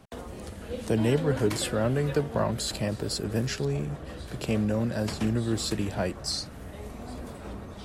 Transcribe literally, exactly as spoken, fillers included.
The neighborhood surrounding the Bronx campus eventually became known as University Heights.